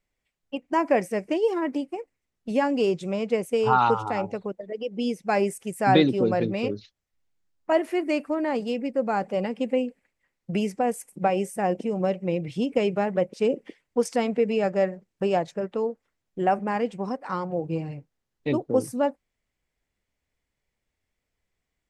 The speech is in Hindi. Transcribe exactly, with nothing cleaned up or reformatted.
इतना कर सकते हैं कि हाँ ठीक है, यंग एज में, जैसे कुछ टाइम हाँ, तक होता था कि बीस बाईस की साल की बिल्कुल उम्र में। बिल्कुल। पर फिर देखो ना, ये भी तो बात है ना कि भाई बीस बाईस बाईस साल की उम्र में भी कई बार बच्चे, उस टाइम पे भी अगर, भाई आजकल तो लव मैरिज बहुत आम हो गया है, तो बिल्कुल। उस वक्त